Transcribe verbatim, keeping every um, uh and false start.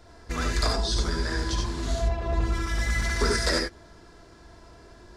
I also imagine with